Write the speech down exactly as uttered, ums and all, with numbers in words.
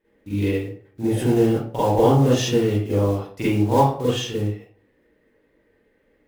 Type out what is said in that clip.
دیگه میتونه آبان باشه یا دی ماه باشه